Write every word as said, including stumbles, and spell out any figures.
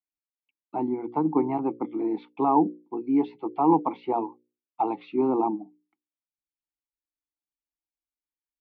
La llibertat guanyada per l'esclau podia ser total o parcial, a elecció de l'amo.